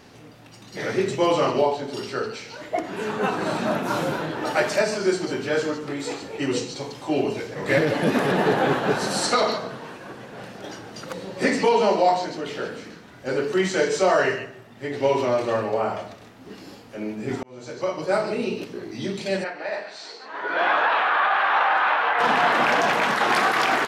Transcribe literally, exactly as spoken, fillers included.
And a Higgs boson walks into a church. I tested this with a Jesuit priest. He was t cool with it, okay? So, Higgs boson walks into a church. And the priest said, sorry, Higgs bosons aren't allowed. And Higgs boson said, but without me, you can't have Mass.